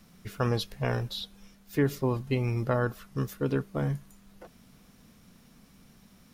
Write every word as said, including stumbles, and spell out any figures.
from his parents, fearful of being barred from further play.